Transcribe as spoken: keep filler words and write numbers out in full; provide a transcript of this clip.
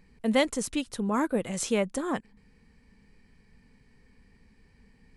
and then to speak to Margaret as he had done.